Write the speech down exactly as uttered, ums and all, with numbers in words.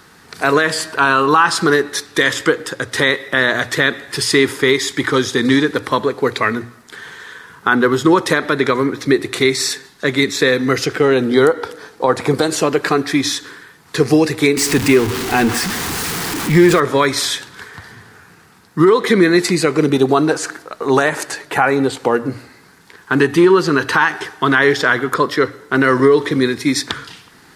A last, a last-minute, desperate att- uh, attempt to save face because they knew that the public were turning. And there was no attempt by the government to make the case against uh, Massacre in Europe or to convince other countries to vote against the deal and use our voice. Rural communities are going to be the one that's left carrying this burden. And the deal is an attack on Irish agriculture and our rural communities